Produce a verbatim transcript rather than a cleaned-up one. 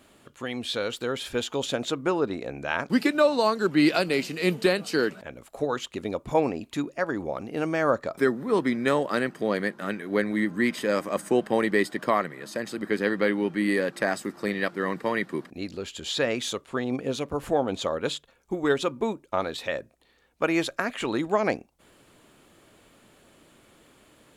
Freem says there's fiscal sensibility in that. We can no longer be a nation indentured. And, of course, giving a pony to everyone in America. There will be no unemployment when we reach a, a full pony-based economy, essentially because everybody will be uh, tasked with cleaning up their own pony poop. Needless to say, Supreme is a performance artist who wears a boot on his head. But he is actually running.